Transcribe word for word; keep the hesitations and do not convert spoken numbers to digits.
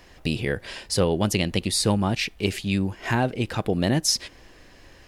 be here. So once again, thank you so much. If you have a couple minutes,